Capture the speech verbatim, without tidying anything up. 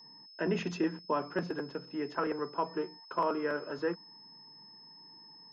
Initiative by President of the Italian Republic Carlo Azeglio.